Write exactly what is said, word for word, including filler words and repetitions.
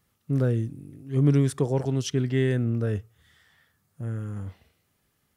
мындай өмүрүңүзгө коркунуч келген, мындай